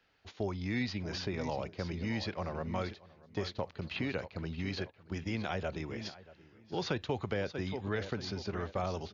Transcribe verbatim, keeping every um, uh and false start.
for using the C L I? Can we use it on a remote desktop computer? Can we use it within A W S? We'll also talk about the references that are available